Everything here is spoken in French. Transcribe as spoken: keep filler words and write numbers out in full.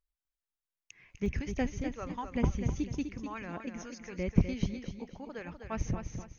Les crustacés doivent remplacer cycliquement leur exosquelette rigide au cours de leur croissance.